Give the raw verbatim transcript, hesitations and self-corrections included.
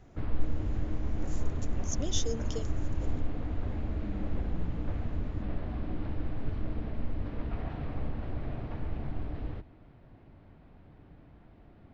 Смешинки.